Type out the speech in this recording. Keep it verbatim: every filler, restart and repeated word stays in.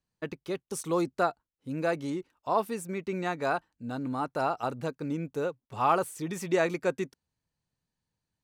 Internet ಕೆಟ್ಟ್ slow ಇತ್ತ ಹಿಂಗಾಗಿ ಆಫೀಸ್ ಮೀಟಿಂಗ್ನ್ಯಾಗ ನನ್ ಮಾತ ಅರ್ಧಕ್ಕ ನಿಂತ್ ಭಾಳ ಸಿಡಿಸಿಡಿ ಆಗ್ಲಿಕತ್ತಿತ್ತು.